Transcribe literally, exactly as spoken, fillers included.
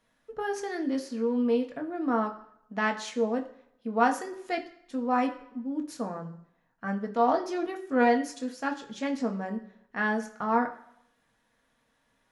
A person in this room made a remark that showed he wasn't fit to wipe boots on, and with all due deference to such gentlemen as are